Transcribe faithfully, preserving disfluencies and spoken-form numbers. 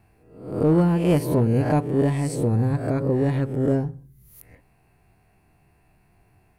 वह सोने का पूरा है, सोना का हुआ है पूरा।